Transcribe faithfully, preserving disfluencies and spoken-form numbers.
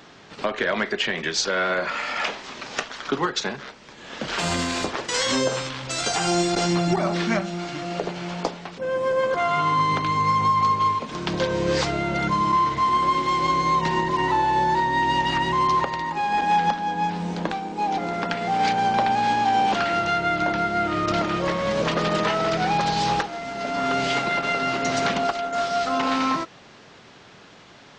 Okay, I'll make the changes. Uh, good work, Stan. Well, now...